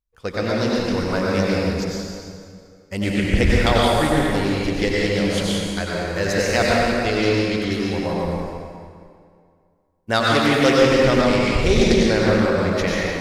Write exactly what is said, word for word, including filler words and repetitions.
Click on the link to join my mailing list. And you can pick how frequently to get emails as they happen daily, weekly, or monthly. Now, if you'd like to become a paid member of my channel,